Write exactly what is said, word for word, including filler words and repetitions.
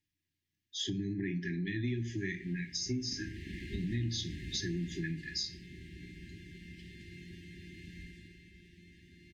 Su nombre intermedio fue Narcisa o Nelson, según fuentes.